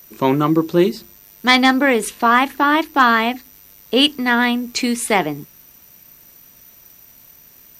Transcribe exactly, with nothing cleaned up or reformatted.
Phone number, please? My number is five five five, eight nine two seven.